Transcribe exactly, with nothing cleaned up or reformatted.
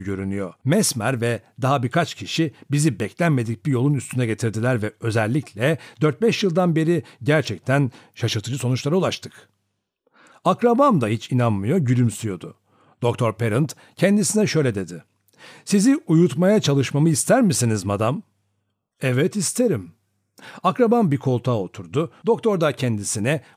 görünüyor. Mesmer ve daha birkaç kişi bizi beklenmedik bir yolun üstüne getirdiler ve özellikle dört beş yıldan beri gerçekten şaşırtıcı sonuçlara ulaştık. Akrabam da hiç inanmıyor, gülümsüyordu. Doktor Parent kendisine şöyle dedi. "Sizi uyutmaya çalışmamı ister misiniz madam?" "Evet, isterim." Akrabam bir koltuğa oturdu. Doktor da kendisine